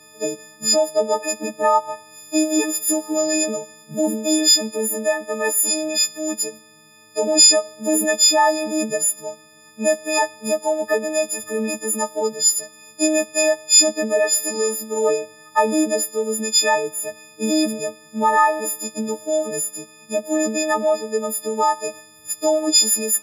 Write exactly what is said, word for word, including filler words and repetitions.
жорстоко критикував і в цю хвилину був іншим президентом Росії, ніж Путін. Тому що визначає лідерство не те, в якому кабінеті в Кремлі ти знаходишся, і не те, що ти береш силою зброї, а лідерство визначається рівнем моральності і духовності, яку людина може демонструвати, в тому числі